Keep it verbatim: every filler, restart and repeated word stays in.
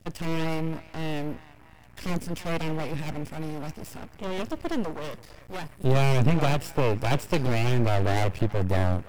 the time, um, concentrate on what you have in front of you, like you said. Yeah, you have to put in the work. Yeah. Yeah, I think that's the that's the grind that a lot of people don't